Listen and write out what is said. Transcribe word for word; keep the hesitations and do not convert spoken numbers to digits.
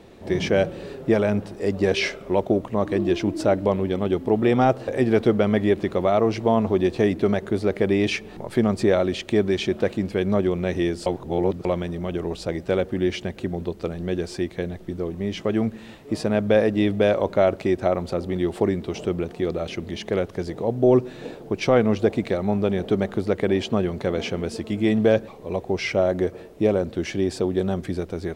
jelent egyes lakóknak, egyes utcákban ugye nagyobb problémát. Egyre többen megértik a városban, hogy egy helyi tömegközlekedés a financiális kérdését tekintve egy nagyon nehéz dolog, valamennyi magyarországi településnek, kimondottan egy megyeszékhelynek, mint ahogy mi is vagyunk, hiszen ebbe egy évben akár két-háromszáz millió forintos többletkiadásunk is keletkezik abból, hogy sajnos, de ki kell mondani, a tömegközlekedés nagyon kevesen veszik igénybe, a lakosság jelentős része ugye nem fizet ezért